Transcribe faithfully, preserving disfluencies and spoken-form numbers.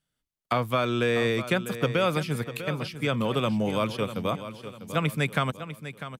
אבל כן צריך לדבר על זה שזה כן משפיע מאוד על המורל של החברה. אז גם לפני כמה...